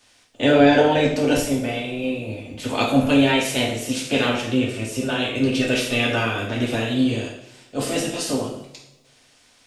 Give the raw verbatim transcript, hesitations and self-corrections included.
Eu era um leitor assim, bem. De acompanhar as séries, se inspirar nos livros, e, na- e no dia da estreia da, da livraria. Eu fui essa pessoa.